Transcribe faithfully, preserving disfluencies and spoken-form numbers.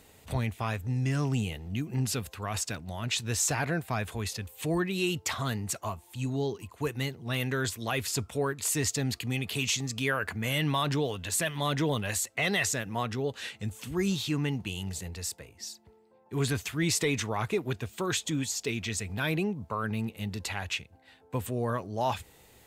zero point five million newtons of thrust at launch, the Saturn five hoisted forty-eight tons of fuel, equipment, landers, life support systems, communications gear, a command module, a descent module, and an ascent module, and three human beings into space. It was a three-stage rocket with the first two stages igniting, burning, and detaching, before loft